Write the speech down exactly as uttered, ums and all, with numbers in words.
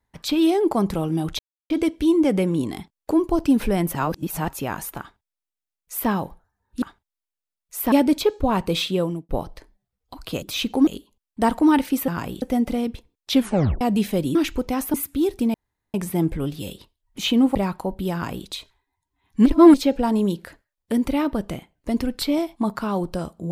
Ce e în controlul meu? Ce depinde de mine? Cum pot influența senzația asta? Sau, sau, ea de ce poate și eu nu pot? Ok, și cum e? Dar cum ar fi să ai, să te întrebi, ce formă diferit aș putea să inspir din exemplul ei? Și nu vrea copia aici. Nu mă încep la nimic. Întreabă-te, pentru ce mă caută